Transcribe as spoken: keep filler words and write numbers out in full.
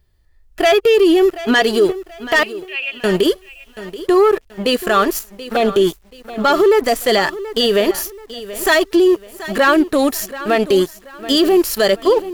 Criterium మరియు నుండి tour D France వంటి బహుళ దశల ఈవెంట్స్, సైక్లింగ్ గ్రాండ్ టూర్స్ వంటి ఈవెంట్స్ వరకు